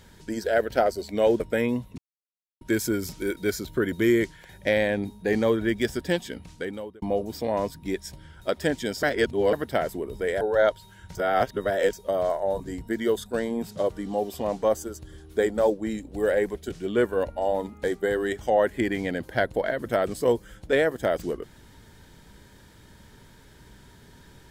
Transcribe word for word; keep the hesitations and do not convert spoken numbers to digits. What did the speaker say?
These advertisers know the thing. This is this is pretty big, and they know that it gets attention. They know that mobile salons gets attention. So it will advertise with us. They have wraps, ads uh, on the video screens of the mobile salon buses. They know we we're able to deliver on a very hard-hitting and impactful advertising, so they advertise with us.